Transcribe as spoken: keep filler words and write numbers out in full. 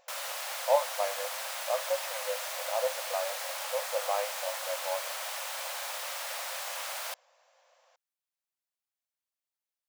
All pilots, doctor traders, and other suppliers expose the lives of their bodies.